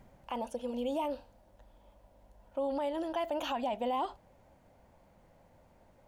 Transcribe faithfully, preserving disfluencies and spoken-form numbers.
อ่านหนังสือพิมพ์วันนี้หรือยังรู้ไหมเรื่องนึงใกล้เป็นข่าวใหญ่ไปแล้ว